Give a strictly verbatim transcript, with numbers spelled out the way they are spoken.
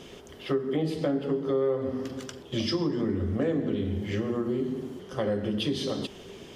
Surprins pentru că juriul, membrii juriului care au decis